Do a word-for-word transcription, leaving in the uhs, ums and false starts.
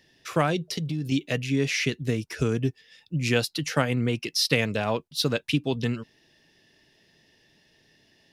tried to do the edgiest shit they could just to try and make it stand out so that people didn't